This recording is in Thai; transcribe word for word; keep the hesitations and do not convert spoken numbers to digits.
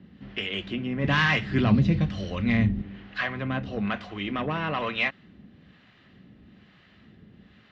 เอ๋คิดงี้ไม่ได้คือเราไม่ใช่กระโถนไงใครมันจะมาถมมาถุยมาว่าเราอย่างเงี้ย